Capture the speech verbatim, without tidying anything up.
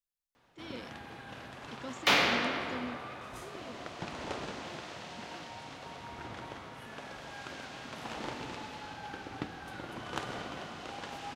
で、浮かせるなと思って。